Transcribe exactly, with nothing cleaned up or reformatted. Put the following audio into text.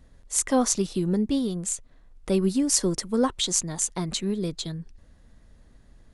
Scarcely human beings, they were useful to voluptuousness and to religion.